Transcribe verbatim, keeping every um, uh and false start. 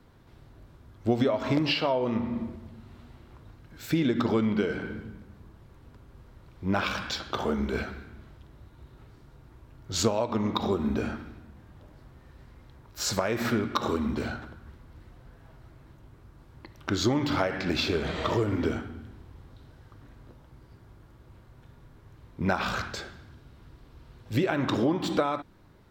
wo wir auch hinschauen, viele Gründe, Nachtgründe, Sorgengründe, Zweifelgründe, gesundheitliche Gründe, Nacht, wie ein Grunddatum